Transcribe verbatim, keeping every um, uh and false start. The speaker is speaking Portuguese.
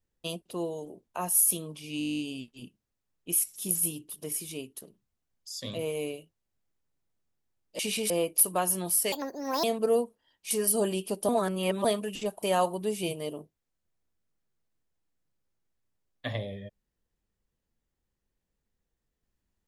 Momento assim de esquisito desse jeito. Sim. É, Xixi, é, Tsubasa não sei, não, não lembro. X-Roly que eu tô ano, eu não lembro de ter algo do gênero. É,